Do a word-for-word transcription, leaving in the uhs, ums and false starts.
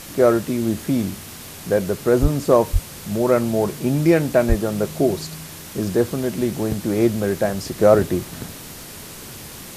security, we feel that the presence of more and more Indian tonnage on the coast is definitely going to aid maritime security.